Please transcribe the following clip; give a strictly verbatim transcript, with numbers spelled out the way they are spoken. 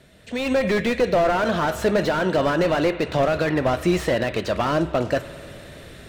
कश्मीर में ड्यूटी के दौरान हादसे में जान गंवाने वाले पिथौरागढ़ निवासी सेना के जवान पंकज